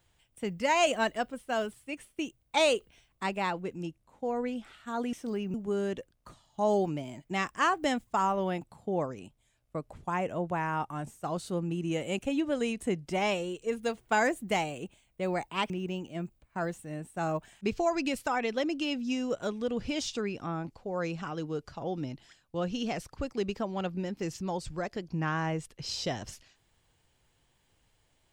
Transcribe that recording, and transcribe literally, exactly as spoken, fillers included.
Today on episode sixty-eight, I got with me Corey Hollywood Coleman. Now, I've been following Corey for quite a while on social media, and can you believe today is the first day that we're actually meeting in person? So before we get started, let me give you a little history on Corey Hollywood Coleman. Well, he has quickly become one of Memphis' most recognized chefs.